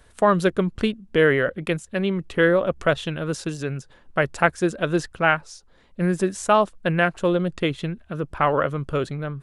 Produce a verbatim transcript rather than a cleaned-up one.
forms a complete barrier against any material oppression of the citizens by taxes of this class, and is itself a natural limitation of the power of imposing them.